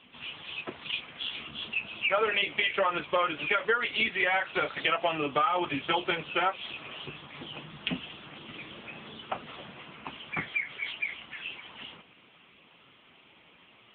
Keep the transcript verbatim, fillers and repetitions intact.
Another neat feature on this boat is it's got very easy access to get up onto the bow with these built-in steps.